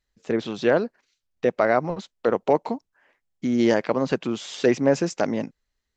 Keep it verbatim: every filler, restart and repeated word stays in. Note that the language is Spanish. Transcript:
servicio social, te pagamos, pero poco, y acabándose tus seis meses también.